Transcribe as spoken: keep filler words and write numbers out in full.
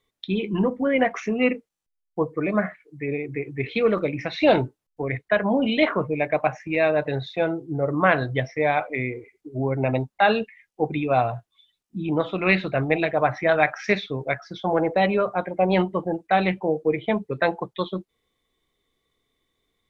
que no pueden acceder por problemas de, de, de geolocalización, por estar muy lejos de la capacidad de atención normal, ya sea eh, gubernamental o privada. Y no solo eso, también la capacidad de acceso, acceso monetario a tratamientos dentales, como por ejemplo, tan costosos